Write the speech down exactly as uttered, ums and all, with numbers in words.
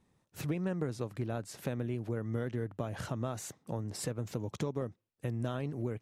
Three members of Gilad's family were murdered by Hamas on seventh of October, and nine were